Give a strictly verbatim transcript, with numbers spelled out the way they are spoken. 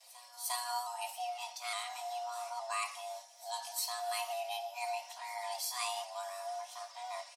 So if you get time and you want to go back and look at something, maybe you didn't hear me clearly saying one of them or something, or